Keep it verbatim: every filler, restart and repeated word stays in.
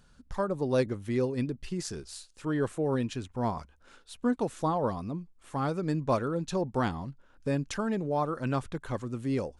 part of a leg of veal into pieces, three or four inches broad. Sprinkle flour on them, fry them in butter until brown, then turn in water enough to cover the veal.